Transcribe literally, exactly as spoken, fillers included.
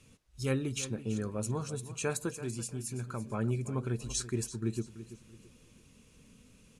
Я лично имел возможность участвовать в разъяснительных кампаниях Демократической Республики Конго.